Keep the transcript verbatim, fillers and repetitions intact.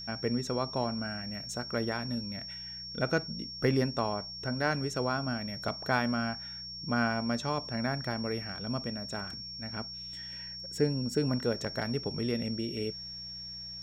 เป็นวิศวกรมาเนี่ยสักระยะหนึ่งเนี่ยแล้วก็ไปเรียนต่อทางด้านวิศวะมาเนี่ยกลับกลายมามามาชอบทางด้านการบริหารแล้วมาเป็นอาจารย์นะครับซึ่งซึ่งมันเกิดจากการที่ผมไปเรียน เอ็ม บี เอ